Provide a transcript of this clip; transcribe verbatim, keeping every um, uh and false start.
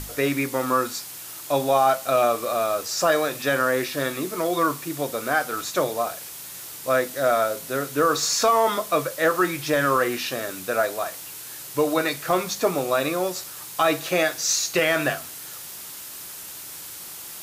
baby boomers, a lot of uh, silent generation, even older people than that that are still alive. Like, uh, there, there are some of every generation that I like. But when it comes to millennials, I can't stand them.